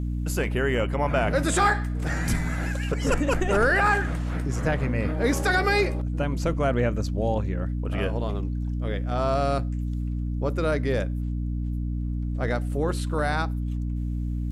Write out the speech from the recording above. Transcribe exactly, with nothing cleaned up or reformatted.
Sink, here we go. Come on back. It's a shark! He's attacking me. He's stuck on me! I'm so glad we have this wall here. What'd you uh, get? Hold on. Okay, uh... what did I get? I got four scrap.